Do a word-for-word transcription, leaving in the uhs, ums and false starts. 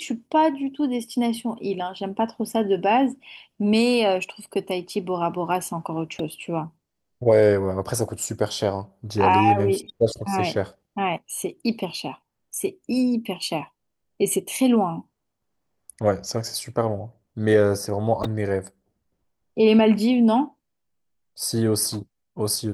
Je suis pas du tout destination île, hein. J'aime pas trop ça de base, mais euh, je trouve que Tahiti, Bora Bora, c'est encore autre chose, tu vois. Ouais, ouais, après ça coûte super cher hein, d'y aller, Ah même si oui, je crois que c'est ouais, cher. ouais, c'est hyper cher. C'est hyper cher. Et c'est très loin. Ouais, c'est vrai que c'est super loin. Mais euh, c'est vraiment un de mes rêves. Et les Maldives, non? Si, aussi. Aussi,